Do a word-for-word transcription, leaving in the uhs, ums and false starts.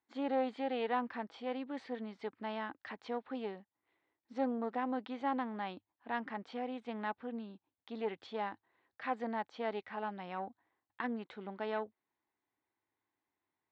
जेरै जेरै रांखान्थियारि बोसोरनि जोबनाया खाथियाव फैयो, जों मोगा-मोगि जानांनाय रांखान्थियारि जेंनाफोरनि गिलिरथिया खाजोना थियारि खालामनायाव आंनि थुलुंगायाव